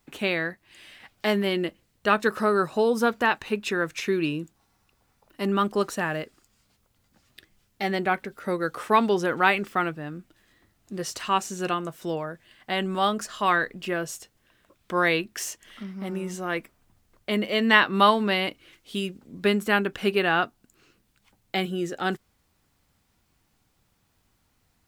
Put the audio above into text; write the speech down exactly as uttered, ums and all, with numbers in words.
care. And then Doctor Kroger holds up that picture of Trudy, and Monk looks at it. And then Doctor Kroger crumbles it right in front of him and just tosses it on the floor. And Monk's heart just breaks. Mm-hmm. And he's like, and in that moment, he bends down to pick it up. And he's un.